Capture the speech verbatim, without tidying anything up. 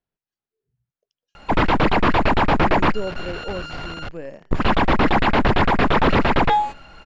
Добрый озуб.